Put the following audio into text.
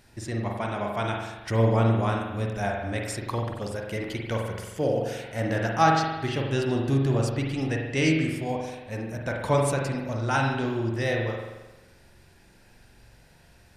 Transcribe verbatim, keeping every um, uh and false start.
Isn't Bafana Bafana draw one one with uh, Mexico, because that game kicked off at four, and uh, the Archbishop Desmond Tutu was speaking the day before and at that concert in Orlando there were